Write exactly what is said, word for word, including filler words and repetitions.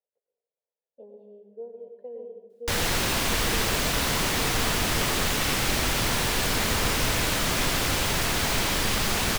Ingingo ya karindwi